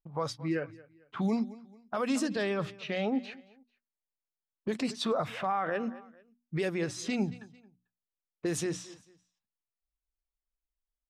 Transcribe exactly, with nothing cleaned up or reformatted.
was wir tun. Aber diese Day of Change, wirklich zu erfahren, wer wir sind, das ist